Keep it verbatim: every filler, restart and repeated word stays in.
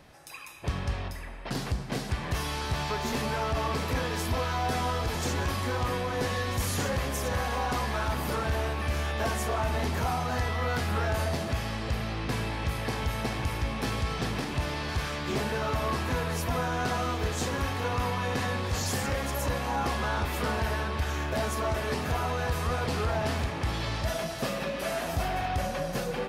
But you know good as well that you're going straight to hell, my friend. That's why they call it regret. You know good as well that you're going straight to hell, my friend. That's why they call it regret.